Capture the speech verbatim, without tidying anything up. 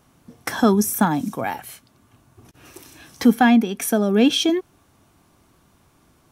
cosine graph. To find the acceleration,